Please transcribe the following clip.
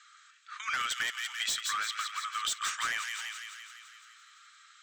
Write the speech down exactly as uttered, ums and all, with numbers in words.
Who knows, maybe we'll be surprised by one of those cryo